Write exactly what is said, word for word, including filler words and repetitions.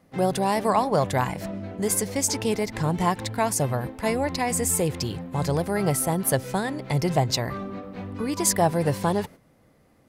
Rear-wheel drive or all-wheel drive, this sophisticated compact crossover prioritizes safety while delivering a sense of fun and adventure. Rediscover the fun of